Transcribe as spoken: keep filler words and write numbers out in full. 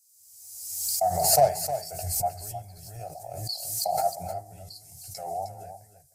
I'm afraid that if my dream is realised, I have no reason to go on living.